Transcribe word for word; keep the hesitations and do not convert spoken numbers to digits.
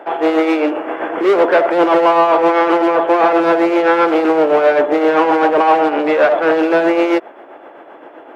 ليكفر الله عنهم أسوأ الذي عملوا ويجزيهم أجرهم بأحسن الذي